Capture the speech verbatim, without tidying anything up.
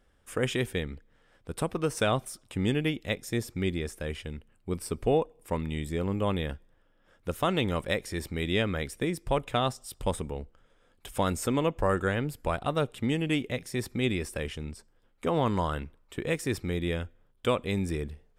Fresh F M, the top of the South's community access media station, with support from New Zealand On Air. The funding of Access Media makes these podcasts possible. To find similar programs by other community access media stations, go online to access media dot n z.